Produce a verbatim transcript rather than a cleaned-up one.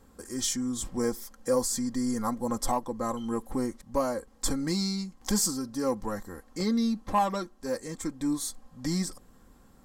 issues with L C D, and I'm going to talk about them real quick. But to me, this is a deal breaker. Any product that introduces these